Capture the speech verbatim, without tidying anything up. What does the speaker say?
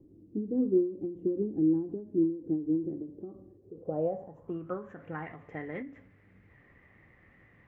Either way, ensuring a larger female presence at the top requires a stable supply of talent.